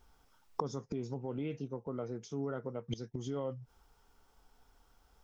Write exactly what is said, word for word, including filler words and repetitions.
con su activismo político, con la censura, con la persecución.